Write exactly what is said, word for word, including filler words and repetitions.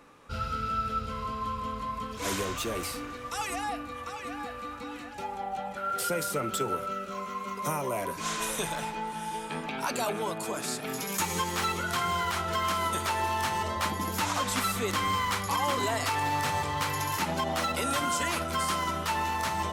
Hey, yo, Jace. Oh, yeah. Oh, yeah. Say something to her. Holla at her. I got one question. How'd you fit all that in them jeans?